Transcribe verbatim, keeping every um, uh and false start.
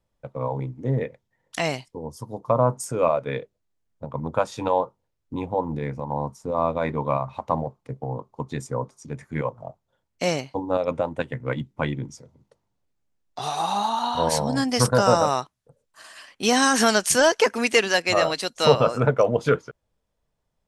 方が多いんで、ええ。そう、そこからツアーで、なんか昔の日本でそのツアーガイドが旗持ってこう、こっちですよって連れてくような、ええ。そんな団体客がいっぱいいるんですよ。ああ、そううん。なんですか。いやー、そのツアー客見てるだけではい。もちょっそうなんです。と、なんか面白いですよ。